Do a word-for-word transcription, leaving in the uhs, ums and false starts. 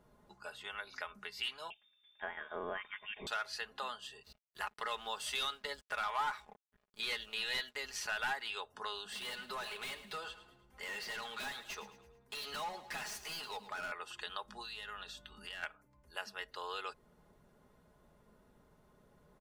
Educación al campesino. Usarse entonces la promoción del trabajo y el nivel del salario produciendo alimentos debe ser un gancho y no un castigo para los que no pudieron estudiar las metodologías.